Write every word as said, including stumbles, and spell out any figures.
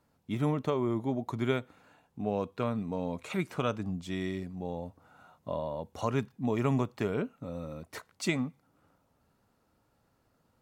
이름을 다 외우고 뭐 그들의 뭐 어떤 뭐 캐릭터라든지 뭐 어, 버릇 뭐 이런 것들 어, 특징